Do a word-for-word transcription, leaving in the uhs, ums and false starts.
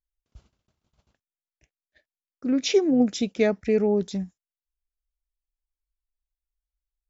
включи мультики о природе